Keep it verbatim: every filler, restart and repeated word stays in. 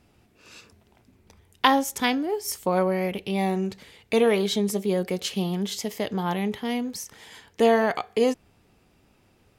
As time moves forward and iterations of yoga change to fit modern times, there is